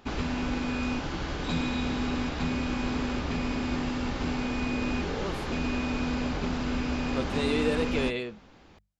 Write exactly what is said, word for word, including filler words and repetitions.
No tenía yo idea de que